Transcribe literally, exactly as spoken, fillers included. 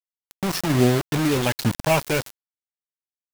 crucial role in the election process.